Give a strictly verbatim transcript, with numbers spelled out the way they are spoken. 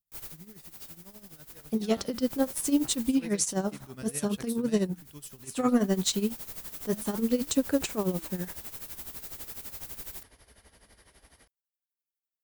And yet it did not seem to be herself, but something within, stronger than she, that suddenly took control of her.